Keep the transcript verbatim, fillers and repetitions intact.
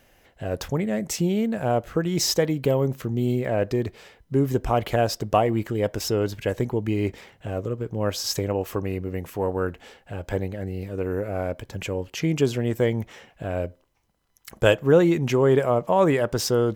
Uh, twenty nineteen, uh, pretty steady going for me. Uh, did move the podcast to bi-weekly episodes, which I think will be a little bit more sustainable for me moving forward, uh, pending any other uh, potential changes or anything. Uh, but really enjoyed uh, all the episodes.